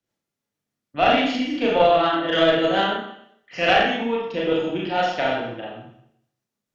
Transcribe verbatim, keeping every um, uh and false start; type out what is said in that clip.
ولی چیزی که واقعا ارائه دادم خردی بود که به خوبی کسب کرده بودم.